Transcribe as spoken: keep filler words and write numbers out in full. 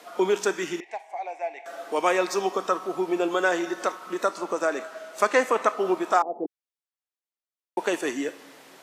umirta bihi li taf'ala dhalik wa ma yalzamuka tarkuhu min almanahi li tatruka dhalik fa kayfa taqumu bi ta'ati wa kayfa hiya